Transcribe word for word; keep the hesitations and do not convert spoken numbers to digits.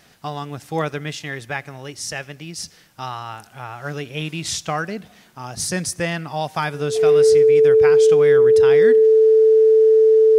along with four other missionaries back in the late seventies, uh, uh, early eighties started. Uh, since then, all five of those fellows have either passed away or retired.